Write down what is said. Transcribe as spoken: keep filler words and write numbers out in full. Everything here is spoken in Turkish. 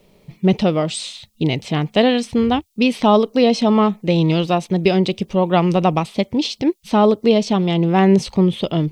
Metaverse yine trendler arasında. Bir sağlıklı yaşama değiniyoruz. Aslında bir önceki programda da bahsetmiştim. Sağlıklı yaşam yani wellness konusu ön